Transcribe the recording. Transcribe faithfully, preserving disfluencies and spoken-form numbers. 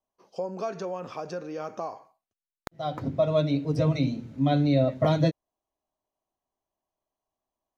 Home guard जवान हाजर રહ્યા હતા। पर्वनी उजवणी माननीय प्रांत